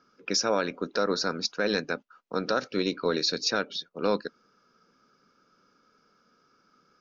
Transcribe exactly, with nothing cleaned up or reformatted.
kes avalikult arusaamist väljendab, on Tartu Ülikooli sotsiaalpsühholoogia